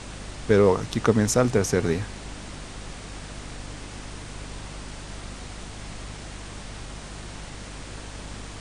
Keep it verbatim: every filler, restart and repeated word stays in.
Pero aquí comienza el tercer día.